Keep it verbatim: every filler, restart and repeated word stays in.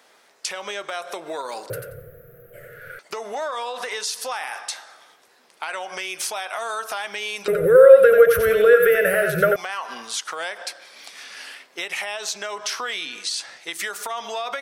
Tell me about the world. The world is flat. I don't mean flat earth, I mean the world in which we live in has no mountains, correct? It has no trees. If you're from Lubbock,